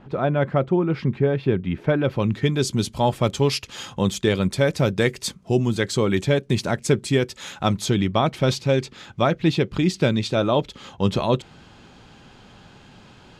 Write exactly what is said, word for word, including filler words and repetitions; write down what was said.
einer katholischen Kirche, die Fälle von Kindesmissbrauch vertuscht und deren Täter deckt, Homosexualität nicht akzeptiert, am Zölibat festhält, weibliche Priester nicht erlaubt und